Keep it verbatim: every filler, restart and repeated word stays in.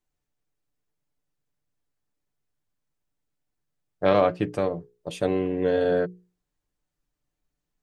اه اكيد طبعا عشان